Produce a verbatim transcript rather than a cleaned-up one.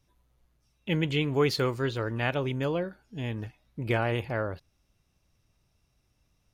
Imaging voiceovers are Natalie Miller and Guy Harris.